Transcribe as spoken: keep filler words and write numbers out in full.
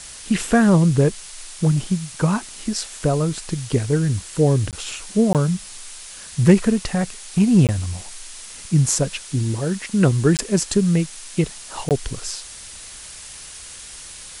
he found that when he got his fellows together and formed a swarm, they could attack any animal in such large numbers as to make it helpless.